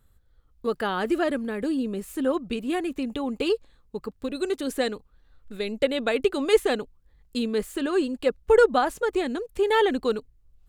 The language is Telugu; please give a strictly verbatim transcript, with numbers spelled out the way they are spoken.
ఒక ఆదివారం నాడు ఈ మెస్సులో బిర్యానీ తింటూ ఉంటే ఒక పురుగును చూశాను. వెంటనే బయటికుమ్మేశాను. ఈ మెస్సులో ఇంకెప్పుడూ బాస్మతి అన్నం తినాలనుకోను.